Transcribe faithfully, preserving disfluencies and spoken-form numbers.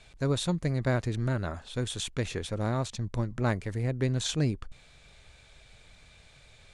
There was something about his manner so suspicious that I asked him point blank if he had been asleep.